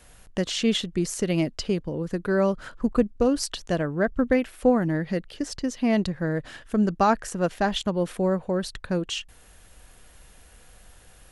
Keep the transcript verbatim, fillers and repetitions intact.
that she should be sitting at table with a girl who could boast that a reprobate foreigner had kissed his hand to her from the box of a fashionable four-horsed coach.